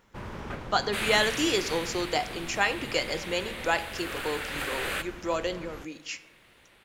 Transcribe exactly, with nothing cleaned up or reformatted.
But the reality is also that in trying to get as many bright capable people, you broaden your reach.